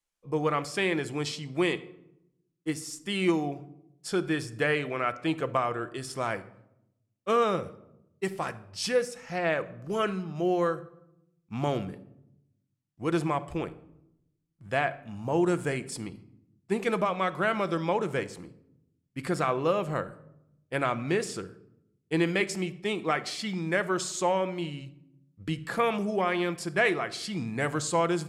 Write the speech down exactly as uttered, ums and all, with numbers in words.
But what I'm saying is when she went, it's still to this day when I think about her, it's like, uh, if I just had one more moment. What is my point? That motivates me. Thinking about my grandmother motivates me because I love her and I miss her. And it makes me think like she never saw me become who I am today. Like she never saw this